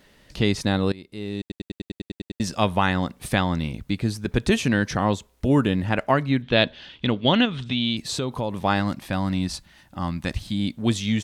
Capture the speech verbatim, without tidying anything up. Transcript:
case, Natalie, is, is a violent felony because the petitioner, Charles Borden, had argued that, you know, one of the so-called violent felonies um, that he was used